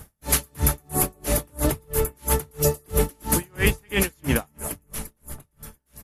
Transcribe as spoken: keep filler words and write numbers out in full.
브이오에이 세계뉴스입니다.